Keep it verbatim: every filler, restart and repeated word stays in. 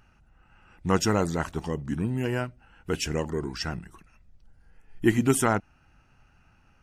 ناچار از رخت خواب بیرون میایم و چراغ را روشن میکنم. یکی دو ساعت